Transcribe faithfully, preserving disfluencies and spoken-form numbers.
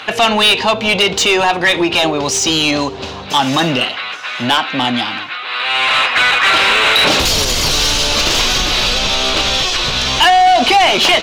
A fun week. Hope you did too. Have a great weekend. We will see you on Monday, not mañana. Okay, shit.